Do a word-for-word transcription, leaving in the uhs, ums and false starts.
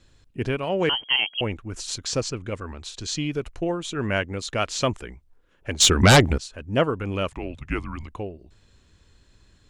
It had always been a point with successive governments to see that poor Sir Magnus got something, and Sir Magnus had never been left altogether in the cold.